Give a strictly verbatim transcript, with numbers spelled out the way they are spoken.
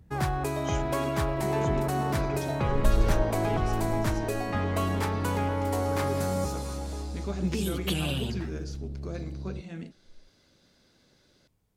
We'll go ahead and show you how we'll do this. We'll go ahead and put him